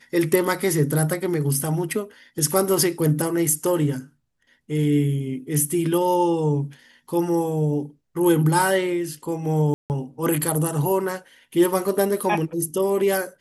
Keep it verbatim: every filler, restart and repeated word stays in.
El tema que se trata, que me gusta mucho, es cuando se cuenta una historia, eh, estilo como Rubén Blades, como o Ricardo Arjona, que ellos van contando como una historia